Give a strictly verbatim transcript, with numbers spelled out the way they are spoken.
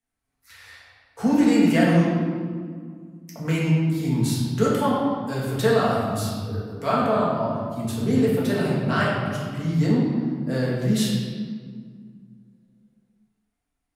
Hun ville egentlig gerne ud, men hendes døtre øh, fortæller hendes øh, børnebørn og hendes familie fortæller hende, nej, du skal blive hjemme, øh, Lise.